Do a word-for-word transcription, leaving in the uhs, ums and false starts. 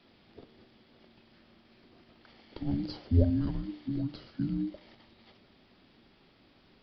Трансформеры мультфильм.